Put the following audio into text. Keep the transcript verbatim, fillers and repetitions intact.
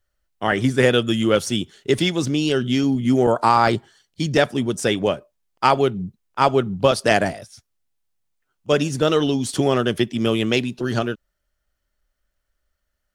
All right, he's the head of the U F C. If he was me or you, you or I, he definitely would say what? I would I would bust that ass. But he's going to lose two hundred fifty million dollars, maybe three hundred.